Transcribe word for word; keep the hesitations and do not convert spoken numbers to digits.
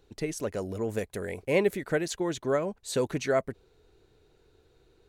It tastes like a little victory. And if your credit scores grow, so could your opportunity.